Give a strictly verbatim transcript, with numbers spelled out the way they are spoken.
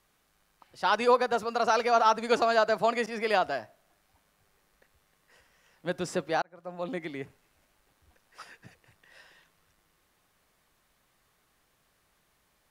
शादी हो गया दस पंद्रह साल के बाद आदमी को समझ आता है फोन किस चीज के लिए आता है। मैं तुझसे प्यार करता हूं बोलने के लिए।